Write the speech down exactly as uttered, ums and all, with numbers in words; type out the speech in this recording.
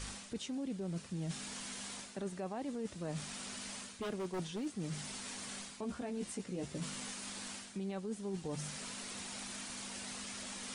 Почему ребенок не разговаривает в первый год жизни? Он хранит секреты. Меня вызвал босс.